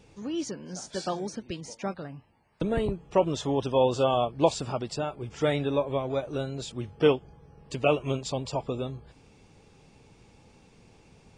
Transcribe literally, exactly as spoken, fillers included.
reasons the voles have been struggling. The main problems for water voles are loss of habitat. We've drained a lot of our wetlands, we've built developments on top of them.